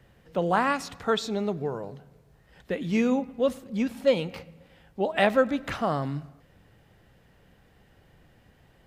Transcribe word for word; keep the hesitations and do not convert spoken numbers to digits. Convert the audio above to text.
The last person in the world that you will you think will ever become